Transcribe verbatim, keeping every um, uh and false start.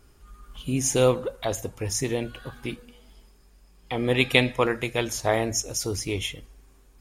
He served as the president of the American Political Science Association.